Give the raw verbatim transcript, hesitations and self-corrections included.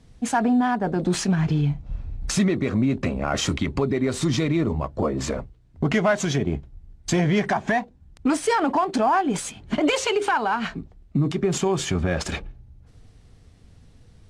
Não sabem nada da Dulcimaria. Se me permitem, acho que poderia sugerir uma coisa. O que vai sugerir? Servir café? Luciano, controle-se. Deixa ele falar. No que pensou, Silvestre?